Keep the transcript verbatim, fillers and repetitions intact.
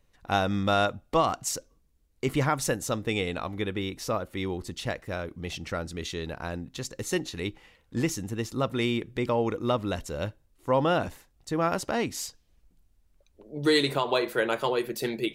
Um, uh, but if you have sent something in, I'm going to be excited for you all to check out Mission Transmission and just essentially listen to this lovely big old love letter from Earth to outer space. Really can't wait for it, and I can't wait for Tim Peake